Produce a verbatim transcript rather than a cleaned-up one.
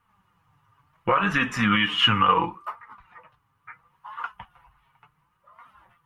What is it you wish to know?